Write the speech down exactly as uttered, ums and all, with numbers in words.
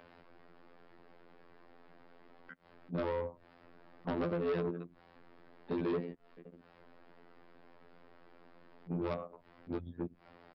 عامة هي اللي